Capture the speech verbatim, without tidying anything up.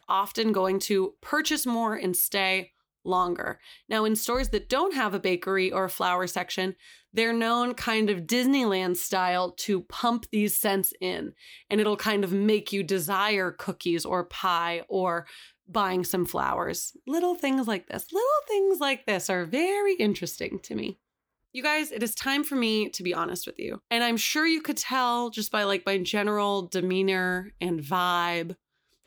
often going to purchase more and stay longer. Now, in stores that don't have a bakery or a flour section, they're known kind of Disneyland style to pump these scents in, and it'll kind of make you desire cookies or pie or buying some flowers. Little things like this, little things like this are very interesting to me. You guys, it is time for me to be honest with you. And I'm sure you could tell just by like my general demeanor and vibe